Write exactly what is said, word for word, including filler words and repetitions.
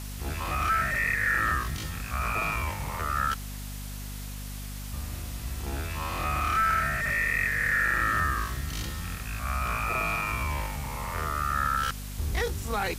It's like